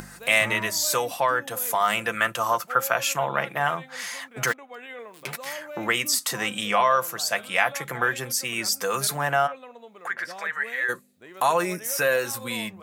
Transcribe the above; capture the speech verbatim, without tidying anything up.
and it is so hard to find a mental health professional right now. Rates to the E R for psychiatric emergencies, those went up. Quick disclaimer here. Ollie says we